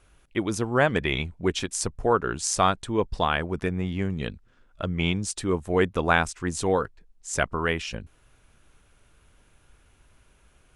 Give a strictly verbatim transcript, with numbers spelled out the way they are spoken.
It was a remedy which its supporters sought to apply within the Union, a means to avoid the last resort, separation.